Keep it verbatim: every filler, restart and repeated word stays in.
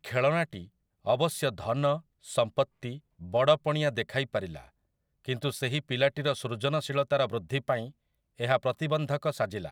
ଖେଳଣାଟି ଅବଶ୍ୟ ଧନ, ସମ୍ପତ୍ତି, ବଡ଼ପଣିଆ ଦେଖାଇପାରିଲା, କିନ୍ତୁ ସେହି ପିଲାଟିର ସୃଜନଶୀଳତାର ବୃଦ୍ଧି ପାଇଁ ଏହା ପ୍ରତିବନ୍ଧକ ସାଜିଲା ।